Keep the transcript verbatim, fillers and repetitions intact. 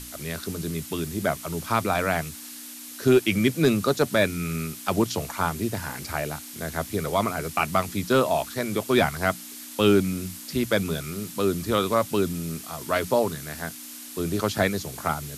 แบบนี้คือมันจะมีปืนที่แบบอานุภาพร้ายแรงคืออีกนิดนึงก็จะเป็นอาวุธสงครามที่ทหารใช้ละนะครับเพียงแต่ว่ามันอาจจะตัดบางฟีเจอร์ออกเช่นยกตัวอย่างนะครับปืนที่เป็นเหมือนปืนที่เราเรียกว่าปืนไรเฟิลเนี่ยนะฮะปืนที่เขาใช้ในสงครามเนี่ย